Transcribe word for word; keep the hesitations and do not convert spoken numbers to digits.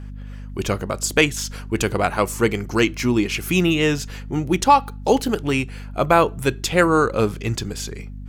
We talk about space, we talk about how friggin' great Julia Schifini is, we talk, ultimately, about the terror of intimacy.